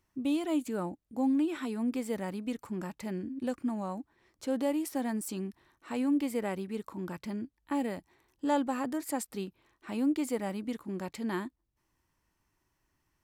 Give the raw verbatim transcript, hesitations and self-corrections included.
बे रायजोआव गंनै हायुं गेजेरारि बिरखं गाथोन, लखनऊआव चौधारि चरण सिं हायुं गेजेरारि बिरखं गाथोन आरो लाल बाहादुर शास्त्रि हायुं गेजेरारि बिरखं गाथोनआ